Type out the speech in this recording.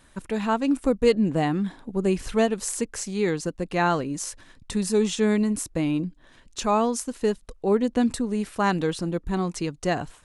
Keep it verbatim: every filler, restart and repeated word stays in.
After having forbidden them, with a threat of six years at the galleys, to sojourn in Spain, Charles the Fifth ordered them to leave Flanders under penalty of death.